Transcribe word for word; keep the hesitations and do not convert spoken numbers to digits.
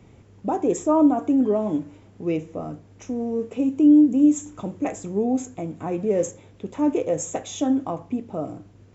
But they saw nothing wrong with uh, truncating these complex rules and ideas to target a section of people.